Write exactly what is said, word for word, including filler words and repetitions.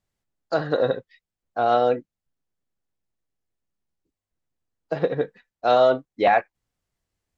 Ờ, ờ, dạ